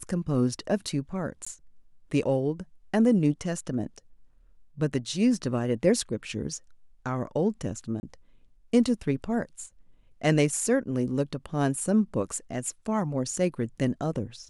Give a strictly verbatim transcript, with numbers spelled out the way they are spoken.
It's composed of two parts, the Old and the New Testament. But the Jews divided their scriptures, our Old Testament, into three parts, and they certainly looked upon some books as far more sacred than others.